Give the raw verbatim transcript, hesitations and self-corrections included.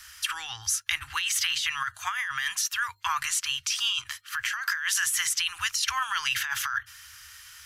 rules and way station requirements through August eighteenth for truckers assisting with storm relief efforts.